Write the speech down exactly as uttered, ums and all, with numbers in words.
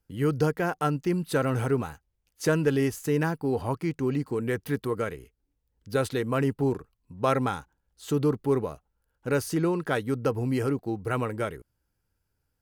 युद्धका अन्तिम चरणहरूमा, चन्दले सेनाको हकी टोलीको नेतृत्व गरे, जसले मणिपुर, बर्मा, सुदूर पूर्व र सिलोनका युद्धभूमिहरूको भ्रमण गऱ्यो।